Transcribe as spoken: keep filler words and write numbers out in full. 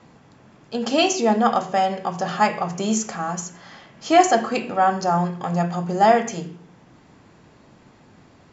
In case you are not a fan of the hype of these cars, here's a quick rundown on their popularity.